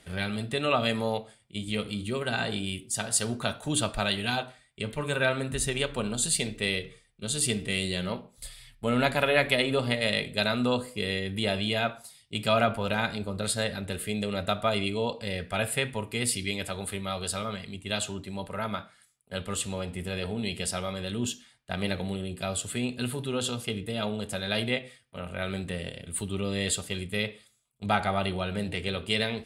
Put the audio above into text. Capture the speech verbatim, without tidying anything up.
Realmente no la vemos y, y llora y ¿sabes? Se busca excusas para llorar y es porque realmente ese día pues no se siente, no se siente ella, ¿no? Bueno, una carrera que ha ido eh, ganando eh, día a día y que ahora podrá encontrarse ante el fin de una etapa y digo, eh, parece porque si bien está confirmado que Sálvame emitirá su último programa el próximo veintitrés de junio y que Sálvame de Luz también ha comunicado su fin, el futuro de Socialité aún está en el aire. Bueno, realmente el futuro de Socialité va a acabar igualmente que lo quieran.